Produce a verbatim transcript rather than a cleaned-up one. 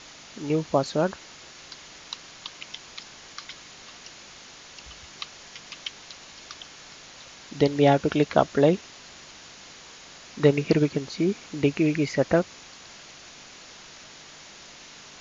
new password. Then we have to click apply. Then here we can see DigiWiki setup.